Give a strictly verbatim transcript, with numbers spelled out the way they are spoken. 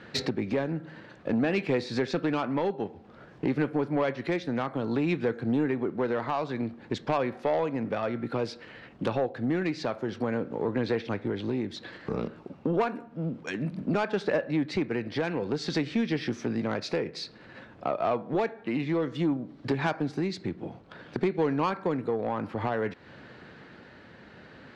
To begin, in many cases, they're simply not mobile. Even if with more education, they're not going to leave their community where their housing is probably falling in value because the whole community suffers when an organization like yours leaves. Right. What, not just at U T, but in general, this is a huge issue for the United States. Uh, uh, what is your view that happens to these people? The people who are not going to go on for higher education?